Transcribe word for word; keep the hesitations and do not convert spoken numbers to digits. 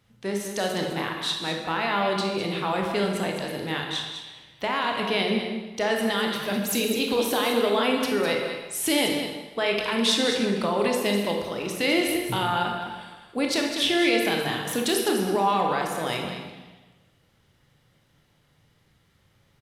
this doesn't match. My biology and how I feel inside doesn't match. That, again, does not, I'm seeing equal sign with a line through it, sin. Like, I'm sure it can go to sinful places, uh, which I'm curious on that. So just the raw wrestling.